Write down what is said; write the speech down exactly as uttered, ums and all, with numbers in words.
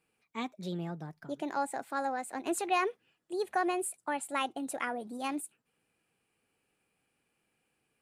at gmail dot com. You can also follow us on Instagram, leave comments, or slide into our D Ms.